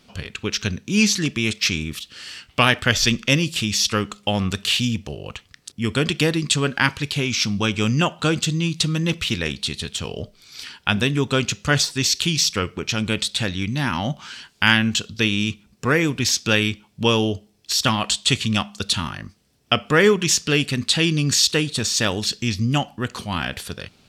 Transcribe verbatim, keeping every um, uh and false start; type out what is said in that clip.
it, which can easily be achieved by pressing any keystroke on the keyboard. You're going to get into an application where you're not going to need to manipulate it at all. And then you're going to press this keystroke, which I'm going to tell you now, and the Braille display will start ticking up the time. A Braille display containing status cells is not required for this.